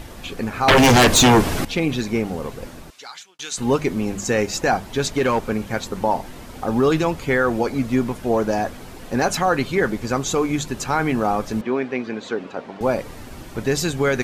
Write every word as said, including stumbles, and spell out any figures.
and how he had to change his game a little bit. Josh will just look at me and say, Steph, just get open and catch the ball. I really don't care what you do before that. And that's hard to hear because I'm so used to timing routes and doing things in a certain type of way. But this is where the